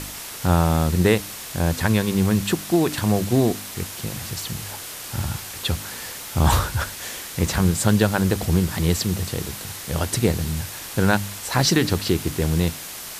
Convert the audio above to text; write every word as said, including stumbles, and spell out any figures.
아, 근데 어, 장영희님은 축구 잠오구 이렇게 하셨습니다. 아, 그렇죠. 어, 참 선정하는데 고민 많이 했습니다. 저희들도 어떻게 해야 되느냐. 그러나 사실을 적시했기 때문에